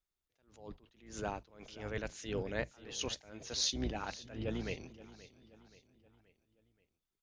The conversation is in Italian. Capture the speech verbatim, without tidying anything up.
È talvolta utilizzato anche in relazione alle sostanze assimilate dagli alimenti.